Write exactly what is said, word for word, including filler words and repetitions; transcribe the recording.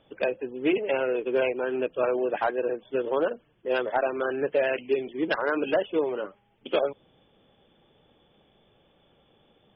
ስቃይ ህዝቢ ትግራይ ማንነት ወደ ሀገር ስለሆነ የአምሓራ ማንነት ያለን ግን አና ምላሽ ይሆናል